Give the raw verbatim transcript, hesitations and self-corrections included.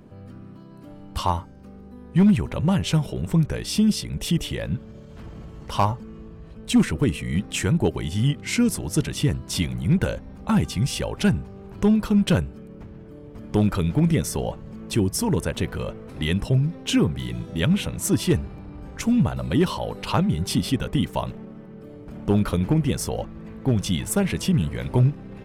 它拥有着漫山红枫的新型梯田，它就是位于全国唯一畲族自治县景宁的爱情小镇东坑镇。东坑供电所就坐落在这个连通浙闽两省四县、充满了美好缠绵气息的地方。东坑供电所共计三十七名员工，